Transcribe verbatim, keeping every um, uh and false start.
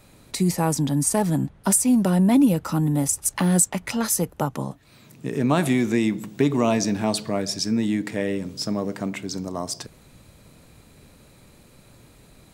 two thousand seven are seen by many economists as a classic bubble. In my view, the big rise in house prices in the U K and some other countries in the last